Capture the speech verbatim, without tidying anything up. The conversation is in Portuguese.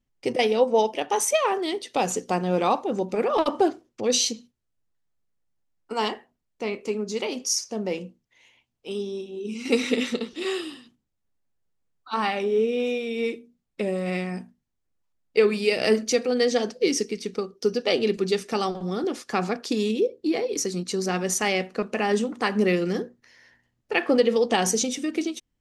Que daí eu vou pra passear, né? Tipo, ah, você tá na Europa, eu vou pra Europa. Oxi, né? Tem- Tenho direitos também. E aí é, eu ia, eu tinha planejado isso, que tipo, tudo bem, ele podia ficar lá um ano, eu ficava aqui, e é isso, a gente usava essa época pra juntar grana, pra quando ele voltasse, a gente viu o que a gente